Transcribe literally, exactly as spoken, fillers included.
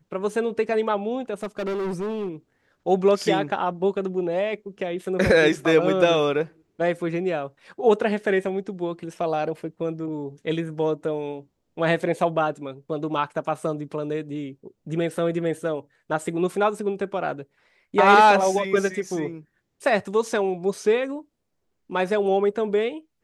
Pra você não ter que animar muito, é só ficar dando um zoom. Ou bloquear Sim. a boca do boneco, que aí você não vai É, isso daí é muito da hora. Véi, foi genial. Outra referência muito boa que eles falaram foi quando eles botam uma referência ao Batman, quando o Mark tá passando de planeta, de dimensão em dimensão, na seg... no final da segunda temporada. E aí eles Ah, falam alguma sim, coisa sim, tipo, sim. certo, você é um morcego, mas é um homem também,